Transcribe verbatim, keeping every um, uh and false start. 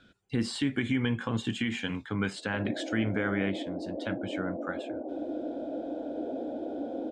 His superhuman constitution can withstand extreme variations in temperature and pressure.